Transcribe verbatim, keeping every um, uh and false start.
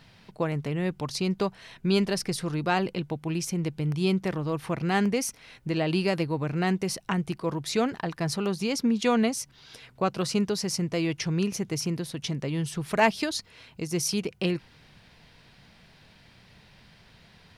cuarenta y nueve por ciento, mientras que su rival, el populista independiente Rodolfo Hernández, de la Liga de Gobernantes Anticorrupción, alcanzó los diez millones cuatrocientos sesenta y ocho mil setecientos ochenta y uno sufragios, es decir, el